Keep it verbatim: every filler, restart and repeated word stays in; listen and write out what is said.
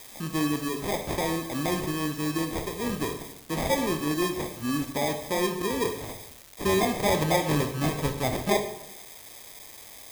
keeping with the exact same amazing ingredients that we do. The same ingredients used by trade brewers. So alongside the magnum of Nitro Plus Pop,